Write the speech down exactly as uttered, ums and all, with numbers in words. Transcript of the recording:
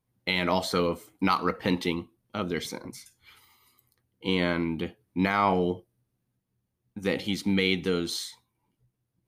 and also of not repenting of their sins. And now that he's made those